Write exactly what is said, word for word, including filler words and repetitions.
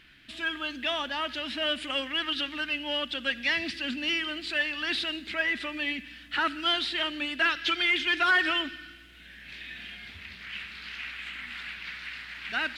Filled with God, out of her flow rivers of living water. The gangsters kneel and say, listen, pray for me, have mercy on me. That to me is revival. That